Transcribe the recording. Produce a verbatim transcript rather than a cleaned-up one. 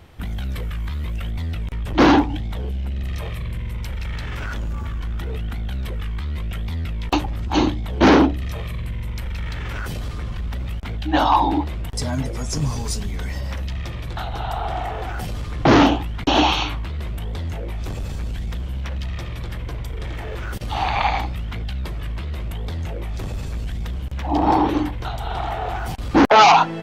No. Time to put some holes in your head. Ah!